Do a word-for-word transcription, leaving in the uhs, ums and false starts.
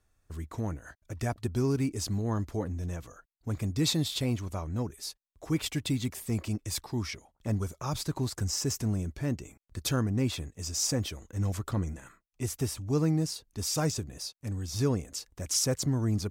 every corner, adaptability is more important than ever. When conditions change without notice, quick strategic thinking is crucial. And with obstacles consistently impending, determination is essential in overcoming them. It's this willingness, decisiveness, and resilience that sets Marines apart.